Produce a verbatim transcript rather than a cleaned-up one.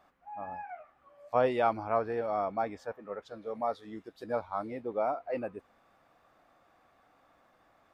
ꯍꯣꯏ ꯌꯥꯝ ꯍꯔꯥꯎꯖꯩ ꯃꯥꯒꯤ ꯁꯦꯜꯐ ꯏꯟꯇ꯭ꯔꯣꯗꯛꯁꯟꯁꯨ ꯃꯥꯁꯨ ꯌꯨꯇ꯭ꯌꯨꯕ ꯆꯦꯅꯦꯜ ꯍꯥꯡꯉꯤ ꯑꯗꯨꯒ ꯑꯩꯅꯗꯤ